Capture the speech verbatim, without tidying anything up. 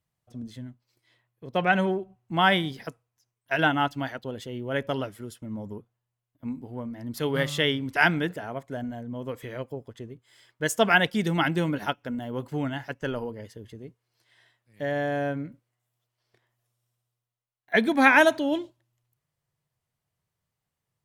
مدري شنو. وطبعا هو ما يحط اعلانات ما يحط ولا شيء ولا يطلع فلوس من الموضوع، هو يعني مسوي هالشيء متعمد، عرفت، لان الموضوع فيه حقوق وكذي. بس طبعا اكيد هم عندهم الحق انه يوقفونه حتى لو هو قاعد يسوي كذي. عقبها على طول